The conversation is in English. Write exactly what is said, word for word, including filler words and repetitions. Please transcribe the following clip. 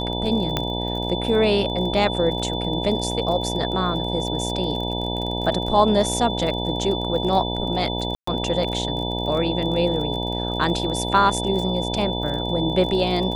opinion, the curé endeavoured to convince the obstinate man of his mistake, but upon this subject the Duke would not permit contradiction, or even raillery, and he was fast losing his temper when Bibiaine